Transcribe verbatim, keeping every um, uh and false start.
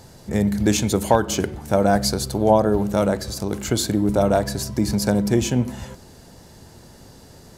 in conditions of hardship, without access to water, without access to electricity, without access to decent sanitation.